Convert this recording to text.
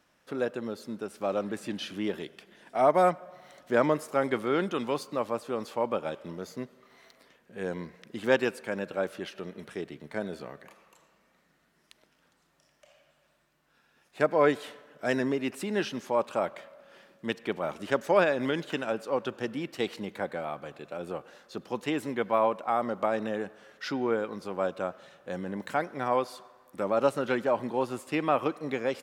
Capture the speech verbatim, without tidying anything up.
Toilette müssen, das war dann ein bisschen schwierig. Aber wir haben uns daran gewöhnt und wussten, auf was wir uns vorbereiten müssen. Ähm, ich werde jetzt keine drei, vier Stunden predigen, keine Sorge. Ich habe euch einen medizinischen Vortrag mitgebracht. Ich habe vorher in München als Orthopädietechniker gearbeitet, also so Prothesen gebaut, Arme, Beine, Schuhe und so weiter ähm, in einem Krankenhaus. Da war das natürlich auch ein großes Thema, rückengerecht